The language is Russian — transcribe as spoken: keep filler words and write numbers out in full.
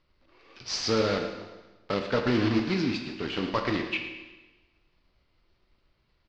с вкраплениями извести, то есть он покрепче.